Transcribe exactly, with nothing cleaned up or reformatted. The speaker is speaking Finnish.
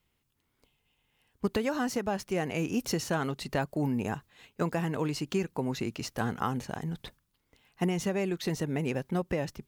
Mutta Johann Sebastian ei itse saanut sitä kunniaa, jonka hän olisi kirkkomusiikistaan ansainnut. Hänen sävellyksensä menivät nopeasti